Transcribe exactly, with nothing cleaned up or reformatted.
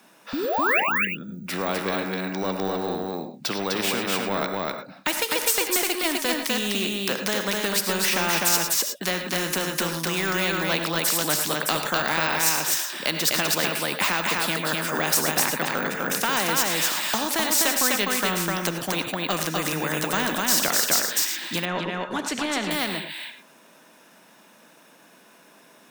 driving and level titillation or what? what? I think it's significant that the, the, the like those those shots, the the the, the leering like like let's look up her ass and just kind of like like have the camera caress the back of her her thighs. All that is separated from the point of the movie where the violence starts. You know, you know, once again.